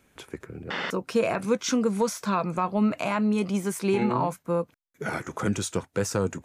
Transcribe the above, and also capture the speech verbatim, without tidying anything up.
wickeln. Ja. Okay, er wird schon gewusst haben, warum er mir dieses Leben mhm. aufbürgt. Ja, du könntest doch besser, du